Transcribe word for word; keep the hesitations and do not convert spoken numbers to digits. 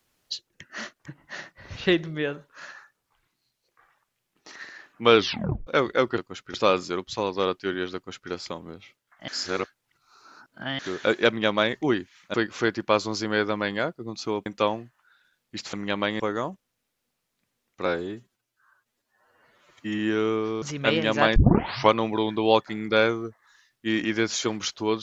Cheio de medo. Mas é, o- é o que a conspiração está a dizer. O pessoal adora teorias da conspiração mesmo. Sincero. É. A, a minha mãe, ui, foi, foi tipo às onze e meia da manhã que aconteceu. Então, isto foi a minha mãe em Pagão. Para aí. E uh, onze e a meia, minha mãe exato. foi número um do Walking Dead e, e desses filmes todos.